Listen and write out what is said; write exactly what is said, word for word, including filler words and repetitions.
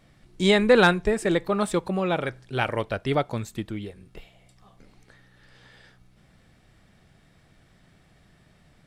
Y en adelante se le conoció como la, re- la rotativa constituyente.